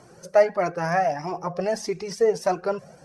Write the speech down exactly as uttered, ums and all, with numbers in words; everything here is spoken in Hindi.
रास्ता ही पड़ता है। हम अपने सिटी से सलकन